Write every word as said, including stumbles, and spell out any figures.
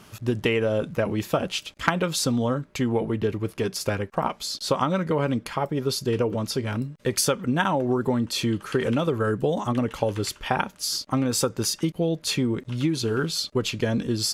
the data that we fetched, kind of similar to what we did with get static props. So I'm going to go ahead and copy this data once again, except now we're going to create another variable. I'm going to call this paths. I'm going to set this equal to users, which again is